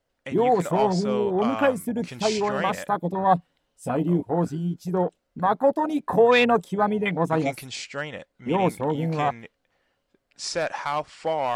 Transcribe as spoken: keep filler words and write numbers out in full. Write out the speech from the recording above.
要相互をお迎えする機会を得ましたことは、在留邦人一同、誠に光栄の極みでございます。要将軍は、